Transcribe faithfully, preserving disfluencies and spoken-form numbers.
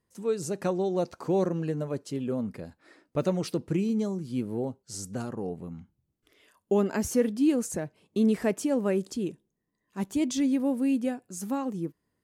твой заколол откормленного теленка, потому что принял его здоровым». Он осердился и не хотел войти. Отец же его, выйдя, звал его.